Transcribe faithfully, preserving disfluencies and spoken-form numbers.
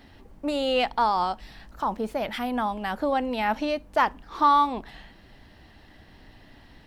มีเอ่อของพิเศษให้น้องนะคือวันนี้พี่จัดห้อง